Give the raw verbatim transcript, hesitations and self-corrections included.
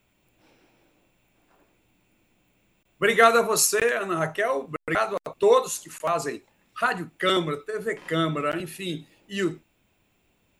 Obrigado a você, Ana Raquel. Obrigado a todos que fazem Rádio Câmara, T V Câmara, enfim, YouTube.